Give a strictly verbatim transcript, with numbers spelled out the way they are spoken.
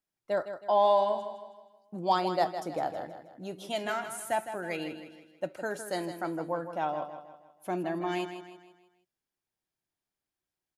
They're all wind up together. You cannot separate the person from the workout, from their mind.